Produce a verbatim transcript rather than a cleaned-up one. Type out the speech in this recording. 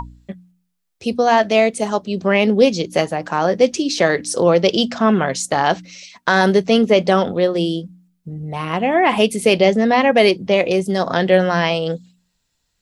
people out there to help you brand widgets, as I call it, the t-shirts or the e-commerce stuff, um, the things that don't really matter. I hate to say it doesn't matter, but it, there is no underlying